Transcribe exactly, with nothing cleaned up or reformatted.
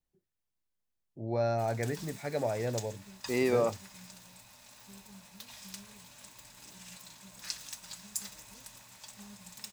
وعجبتني بحاجة معينة برضو. ايه بقى؟ فاهم؟